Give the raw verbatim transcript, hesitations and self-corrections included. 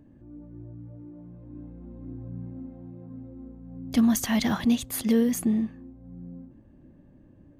Du musst heute auch nichts lösen.